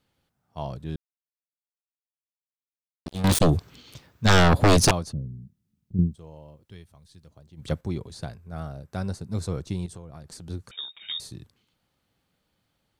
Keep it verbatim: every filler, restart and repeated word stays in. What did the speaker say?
哦，就是因素，那会造成就是说对房市的环境比较不友善。那当然那时候那时候有建议说啊，是不是是